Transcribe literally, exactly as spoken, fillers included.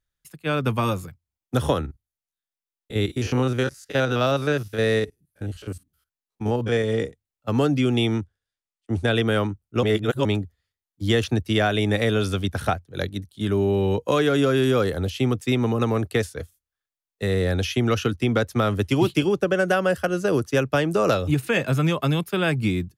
להסתכל על הדבר הזה. נכון. יש המון זוויות להסתכל על הדבר הזה, ואני חושב, כמו בהמון דיונים שמתנהלים היום, לא מגרומינג, יש נטייה להינעל על זווית אחת, ולהגיד כאילו, אוי אוי אוי אוי, אנשים מוציאים המון המון כסף. אנשים לא שולטים בעצמם, ותראו, תראו את הבן אדם האחד הזה, הוא הוציא אלפיים דולר. יפה, אז אני, אני רוצה להגיד,